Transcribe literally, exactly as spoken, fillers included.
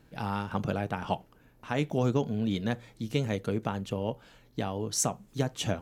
啊坎培拉大學喺過去嗰五年咧，已經係舉辦咗有十一場